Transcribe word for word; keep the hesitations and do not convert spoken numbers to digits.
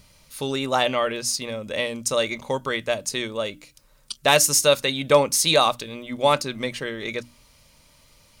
fully Latin artists, you know, and to like incorporate that too. Like that's the stuff that you don't see often, and you want to make sure it gets